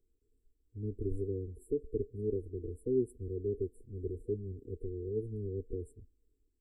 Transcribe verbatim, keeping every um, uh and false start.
Мы призываем всех партнеров добросовестно работать над решением этого важного вопроса.